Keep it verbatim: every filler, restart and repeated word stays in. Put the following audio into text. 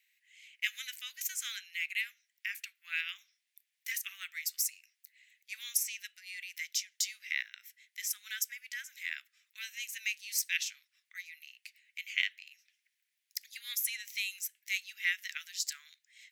And when the focus is on the negative, after a while, that's all our brains will see. You won't see the beauty that you do have, that someone else maybe doesn't have, or the things that make you special or unique and happy. You won't see the things that you have that others don't,